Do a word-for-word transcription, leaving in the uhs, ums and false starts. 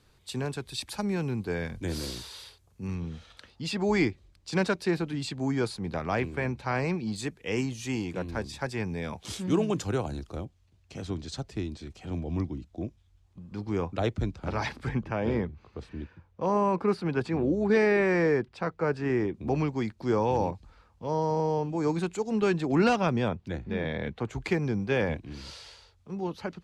지난 차트 십삼 위였는데 네네. 음, 이십오 위 지난 차트에서도 이십오 위였습니다. Life 음. and Time 이집 에이지가 음. 차지했네요. 음. 이런 건 저력 아닐까요? 계속 이제 차트에 이제 계속 머물고 있고. 누구요? 라이프 앤 타임. 라이프 앤 타임. 네, 그렇습니다. 어 그렇습니다. 지금 음. 오 회 차까지 음. 머물고 있고요. 음. 어 뭐 여기서 조금 더 이제 올라가면 네, 네 더 좋겠는데 음. 뭐 살펴